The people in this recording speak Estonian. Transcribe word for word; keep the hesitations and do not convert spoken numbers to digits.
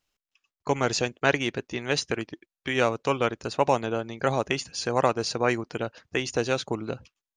Kommersant märgib, et investorid püüavad dollarites vabaneda ning raha teistesse varadesse paigutada, teiste seas kulda.